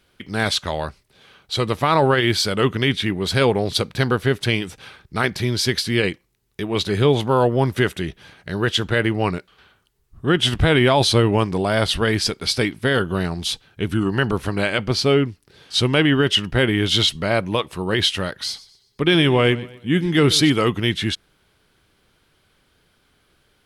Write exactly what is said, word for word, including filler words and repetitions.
NASCAR. So the final race at Occoneechee was held on September fifteenth, nineteen sixty-eight. It was the Hillsboro one fifty, and Richard Petty won it. Richard Petty also won the last race at the state fairgrounds, if you remember from that episode. So maybe Richard Petty is just bad luck for racetracks. But anyway, you can go see the Occoneechee